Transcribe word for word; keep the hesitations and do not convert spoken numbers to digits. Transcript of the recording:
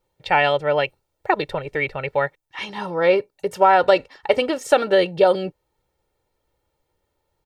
child. We're like probably twenty-three, twenty-four. I know, right? It's wild. Like, I think of some of the young